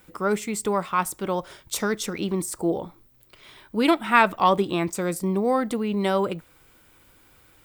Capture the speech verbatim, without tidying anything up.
grocery store, hospital, church, or even school. We don't have all the answers, nor do we know exactly